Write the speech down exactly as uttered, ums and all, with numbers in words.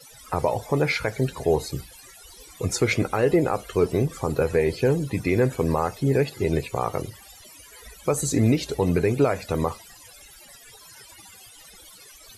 aber auch von erschreckend großen. Und zwischen all den Abdrücken fand er welche, die denen von Maki recht ähnlich waren, was es ihm nicht unbedingt leichter macht.